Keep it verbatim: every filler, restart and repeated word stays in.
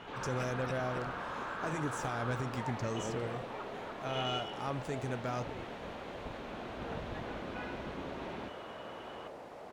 Pretend like I never happened. I think it's time. I think you can tell the story. Uh, I'm thinking about